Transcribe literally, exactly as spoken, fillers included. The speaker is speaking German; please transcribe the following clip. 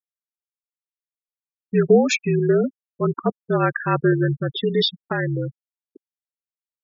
Bürostühle und Kopfhörerkabel sind natürliche Feinde.